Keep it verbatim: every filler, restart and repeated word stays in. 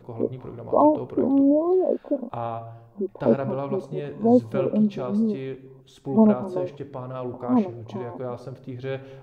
jako hlavní programátor toho projektu. A ta hra byla vlastně z velké části spolupráce Štěpána a Lukáše. Čili jako já jsem v té hře